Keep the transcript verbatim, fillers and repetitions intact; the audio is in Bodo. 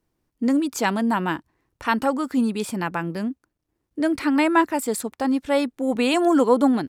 नों मिथियामोन नामा फानथाव गोखैनि बेसेना बांदों? नों थांनाय माखासे सप्तानिफ्राय बबे मुलुगाव दंमोन?